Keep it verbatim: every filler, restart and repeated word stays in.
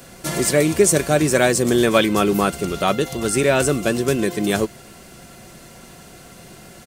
Israel के सरकारी ज़राए से मिलने वाली मालूमात के मुताबिक वज़ीर आज़म बेंजामिन नेतन्याहू